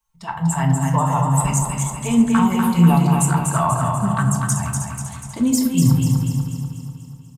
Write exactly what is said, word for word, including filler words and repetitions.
da an seinem Vorhaben fest, den Weg auf den Landesabgeordneten anzuzeigen. Denise Fien.